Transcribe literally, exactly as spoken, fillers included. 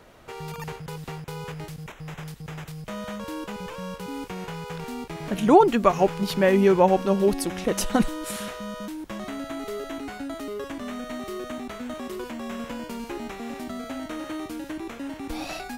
Es lohnt überhaupt nicht mehr, hier überhaupt noch hochzuklettern.